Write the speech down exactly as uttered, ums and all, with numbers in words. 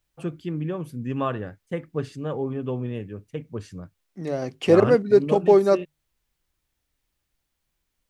çok kim biliyor musun? Di Maria. Tek başına oyunu domine ediyor. Tek başına. Ya Yani Kerem'e bile bunların top oynat hepsi